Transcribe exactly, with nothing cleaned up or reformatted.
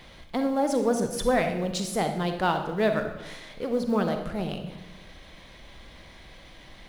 And Eliza wasn't swearing when she said, "My God, the river." It was more like praying.